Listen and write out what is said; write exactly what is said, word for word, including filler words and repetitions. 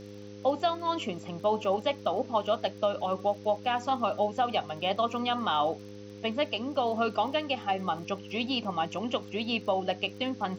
澳洲安全情報組織搗破咗敵對外國國家傷害澳洲人民嘅多宗陰謀，並且警告佢講緊嘅係民族主義同埋種族主義暴力極端分